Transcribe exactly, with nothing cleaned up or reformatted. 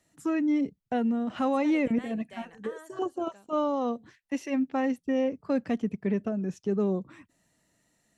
普通にあのハワイへみたい疲れてないな感じで、みたいな。ああ、そそうそうっかそっか。そう。で、心配して声かけてくれたんですけど、